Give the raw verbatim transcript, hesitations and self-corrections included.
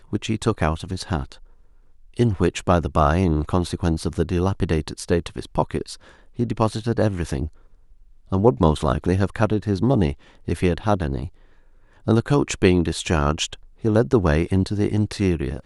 which he took out of his hat, in which, by the by, in consequence of the dilapidated state of his pockets, he deposited everything, and would most likely have carried his money if he had had any, and the coach being discharged, he led the way into the interior